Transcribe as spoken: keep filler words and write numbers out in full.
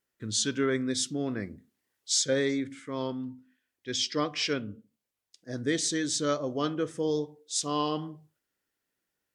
considering this morning, saved from destruction. And this is a, a wonderful psalm